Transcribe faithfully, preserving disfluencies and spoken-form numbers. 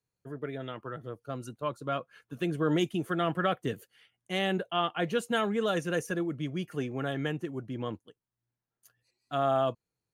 everybody on Non-Productive comes and talks about the things we're making for Non-Productive. And uh, I just now realized that I said it would be weekly when I meant it would be monthly. Uh,